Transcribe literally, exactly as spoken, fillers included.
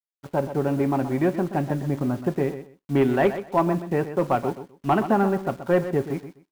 ఒకసారి చూడండి. మన వీడియోస్ అండ్ కంటెంట్ మీకు నచ్చితే మీ లైక్, కామెంట్, షేర్స్ తో పాటు మన ఛానల్ ని సబ్స్క్రైబ్ చేసి